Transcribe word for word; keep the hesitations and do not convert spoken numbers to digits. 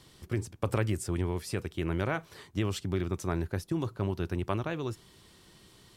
В принципе, по традиции у него все такие номера. Девушки были в национальных костюмах, кому-то это не понравилось.